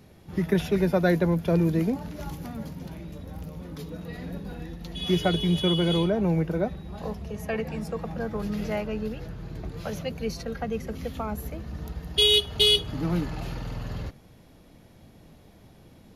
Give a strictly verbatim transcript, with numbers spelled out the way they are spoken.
ये क्रिस्टल के साथ आइटम अब चालू हो जाएगी। ये साढ़े तीन सौ रुपये का रोल है, नौ मीटर का। ओके, साढ़े तीन सौ का पूरा रोल मिल जाएगा ये भी। और इसमें क्रिस्टल का देख सकते हैं पास से।